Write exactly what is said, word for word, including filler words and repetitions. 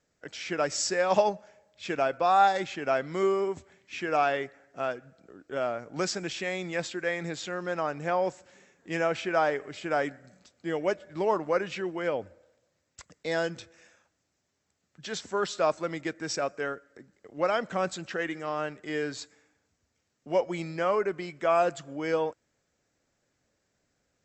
Should I sell? Should I buy? Should I move? Should I uh, uh, listen to Shane yesterday in his sermon on health? You know, should I, should I, you know, what, Lord, what is your will? And just first off, let me get this out there. What I'm concentrating on is what we know to be God's will